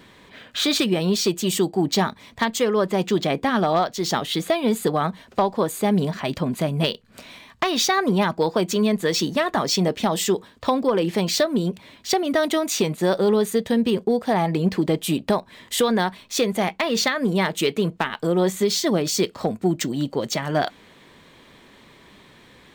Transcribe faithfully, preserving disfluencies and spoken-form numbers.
失事原因是技术故障，它坠落在住宅大楼，至少十三人死亡，包括三名孩童在内。爱沙尼亚国会今天则是压倒性的票数通过了一份声明，声明当中谴责俄罗斯吞并乌克兰领土的举动，说呢，现在爱沙尼亚决定把俄罗斯视为是恐怖主义国家了。